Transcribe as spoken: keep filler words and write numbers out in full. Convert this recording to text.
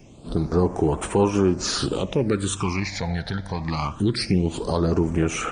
w tym roku otworzyć, a to będzie z korzyścią nie tylko dla uczniów, ale również